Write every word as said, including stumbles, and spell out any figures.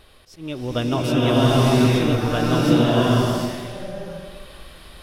Sing it, will they not sing it? Will they not sing it?